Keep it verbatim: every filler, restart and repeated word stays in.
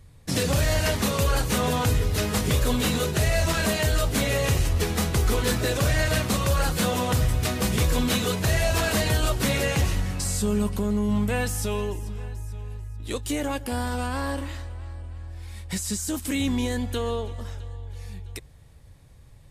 Te duele el corazón y conmigo te duelen los pies. Con él te duele el corazón y conmigo te duelen los pies. Solo con un beso yo quiero acabar ese sufrimiento.